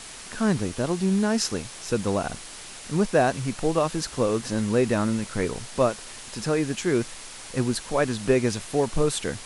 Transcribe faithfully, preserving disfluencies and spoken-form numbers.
"Kindly, that'll do nicely," said the lad. And with that he pulled off his clothes and lay down in the cradle, but, to tell you the truth, it was quite as big as a four-poster.